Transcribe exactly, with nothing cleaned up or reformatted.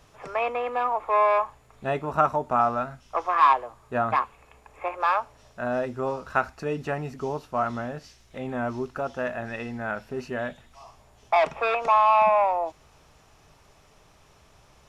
Meenemen of... Uh... Nee, ik wil graag ophalen. Overhalen? Ja. Ja. Zeg maar. Uh, ik wil graag twee Chinese Gold Farmers, één uh, woodcutter en één uh, Fisher. Uh, tweemaal.